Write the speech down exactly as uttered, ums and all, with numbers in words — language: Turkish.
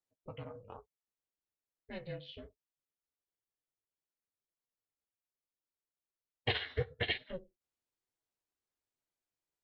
bu durumda? Ne diyorsun?